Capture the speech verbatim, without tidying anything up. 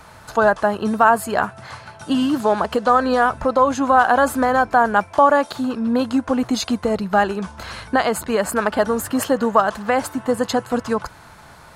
својата инвазија. И во Македонија продолжува размената на пораки меѓу политичките ривали. На Ес Би Ес на македонски следуваат вестите за четврти октомври.